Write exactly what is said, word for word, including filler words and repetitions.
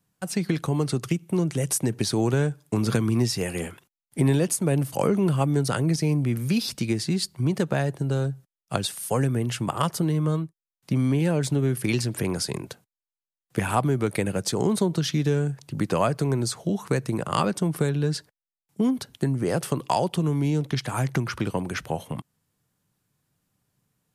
Herzlich willkommen zur dritten und letzten Episode unserer Miniserie. In den letzten beiden Folgen haben wir uns angesehen, wie wichtig es ist, Mitarbeitende als volle Menschen wahrzunehmen, die mehr als nur Befehlsempfänger sind. Wir haben über Generationsunterschiede, die Bedeutung eines hochwertigen Arbeitsumfeldes und den Wert von Autonomie und Gestaltungsspielraum gesprochen.